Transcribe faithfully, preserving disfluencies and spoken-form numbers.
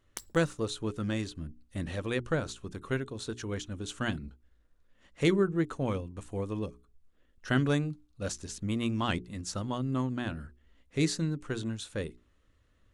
Breathless with amazement and heavily oppressed with the critical situation of his friend, Hayward recoiled before the look, trembling lest this meaning might, in some unknown manner, hasten the prisoner's fate.